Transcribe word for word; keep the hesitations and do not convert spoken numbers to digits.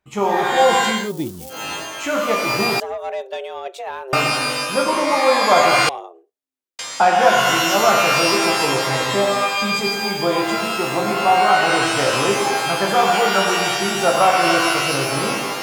Чого лихого в цій людині? Що ж як гуд заговорив до нього чан? Не будемо воювати. А як звільнилася велика колотниця, пісяцький боячки, щоб вони Павла не роздерли, наказав вольному війську забрати їх посередині,